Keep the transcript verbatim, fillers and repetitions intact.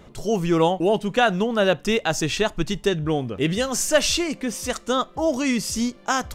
trop violent, ou en tout cas non adapté à ces chères petites têtes blondes. Eh bien sachez que certains ont réussi à